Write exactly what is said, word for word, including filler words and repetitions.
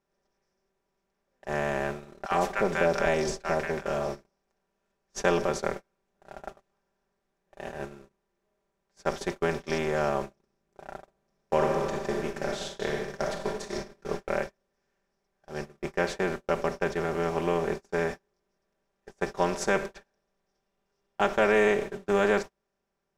and after that I started uh, Cell Buzzer, uh, and subsequently uh, পরবর্তীতে বিকাশে কাজ করছি। তো প্রায় I mean বিকাশের ব্যাপারটা যেভাবে হলো, it's a it's a concept আকারে দুই হাজার